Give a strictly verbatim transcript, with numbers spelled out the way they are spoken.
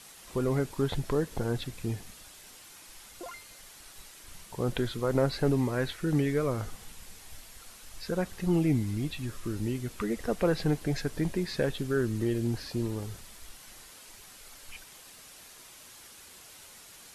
Folha é um recurso importante aqui. Enquanto isso vai nascendo mais formiga lá. Será que tem um limite de formiga? Por que que tá parecendo que tem setenta e sete vermelhas em cima, mano?